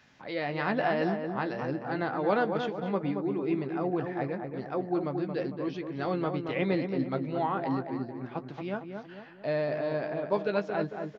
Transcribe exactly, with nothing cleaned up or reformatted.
يعني على الأقل على الأقل أنا أولًا باشوف هُم بيقولوا إيه من أول حاجة، من أول ما بنبدأ الproject من أول ما بيتعمل المجموعة اللي ب اللي بنحط فيها، آآ آآ بافضل أسأل